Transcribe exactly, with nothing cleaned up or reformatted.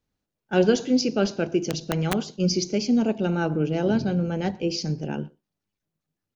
Els dos principals partits espanyols insisteixen a reclamar a Brussel·les l'anomenat eix central.